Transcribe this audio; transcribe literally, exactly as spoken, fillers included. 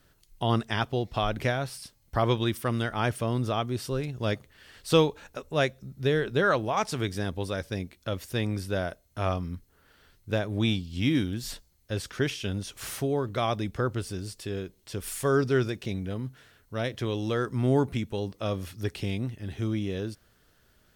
on Apple Podcasts, probably from their iPhones, obviously. Like, so like there, there are lots of examples, I think, of things that, um, that we use as Christians for godly purposes to, to further the kingdom, right? To alert more people of the King and who he is.